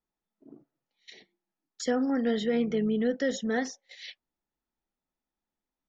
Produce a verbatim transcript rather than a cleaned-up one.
Son unos veinte minutos más